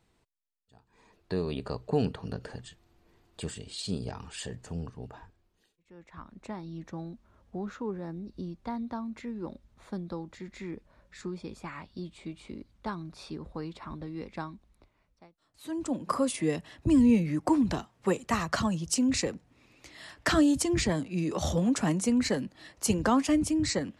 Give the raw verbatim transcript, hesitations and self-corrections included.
都有一个共同的特质，就是信仰始终如磐。这场战役中，无数人以担当之勇、奋斗之志，书写下一曲曲荡气回肠的乐章。尊重科学、命运与共的伟大抗疫精神，抗疫精神与红船精神、井冈山精神